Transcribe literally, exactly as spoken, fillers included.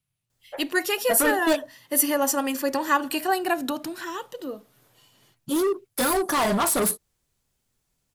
E por que que é essa, porque... esse relacionamento foi tão rápido? Por que que ela engravidou tão rápido? Então, cara, nossa, os